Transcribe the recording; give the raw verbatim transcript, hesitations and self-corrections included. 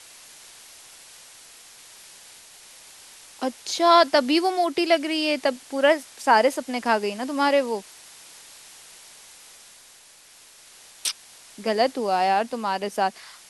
अच्छा, तभी वो मोटी लग रही है, तब पूरा सारे सपने खा गई ना तुम्हारे वो। गलत हुआ यार तुम्हारे साथ।